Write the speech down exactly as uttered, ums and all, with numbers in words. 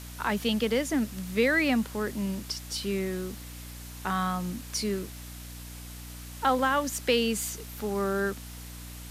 I think it is very important to um, to allow space for